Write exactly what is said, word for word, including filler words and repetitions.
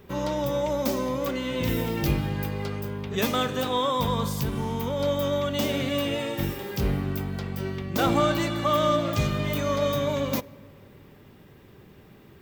یه مرد آسمونی نهالی کن